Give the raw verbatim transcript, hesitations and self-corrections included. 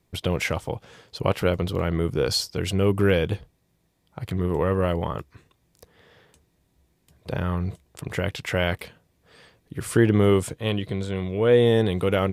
don't shuffle. So watch what happens when I move this. There's no grid. I can move it wherever I want. Down from track to track. You're free to move, and you can zoom way in and go down